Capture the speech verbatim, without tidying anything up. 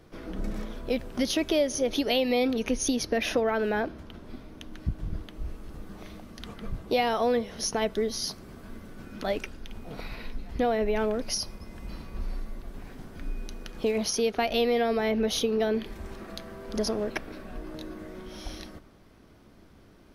It, the trick is, if you aim in, you can see special around the map. Yeah, only snipers. Like, no Avion works. Here, see if I aim in on my machine gun, it doesn't work.